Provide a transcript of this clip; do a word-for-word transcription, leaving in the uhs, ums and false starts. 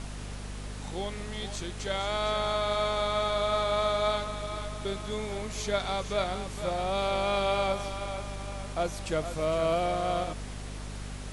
خون می چکن به دوش ابوالفضل از کفن